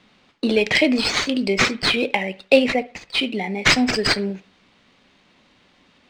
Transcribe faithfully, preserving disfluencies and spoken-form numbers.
Il est très difficile de situer avec exactitude la naissance de ce mouvement.